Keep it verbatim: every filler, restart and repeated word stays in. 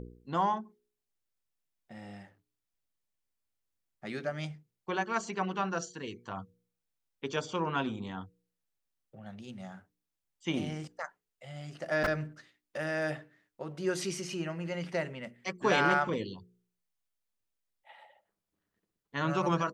No? Eh, aiutami. Quella classica mutanda stretta, che c'ha solo una linea. Una linea. È Sì, il ta- è il ta- ehm, eh, oddio, sì, sì, sì, non mi viene il termine. è quella, è La... quella. E non so come No, farti